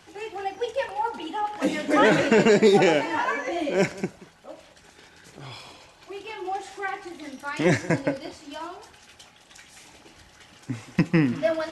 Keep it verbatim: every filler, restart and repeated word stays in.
Wait, well, like, we get more beat up when you're biting. Yeah. We get more scratches and bites when you're this young than when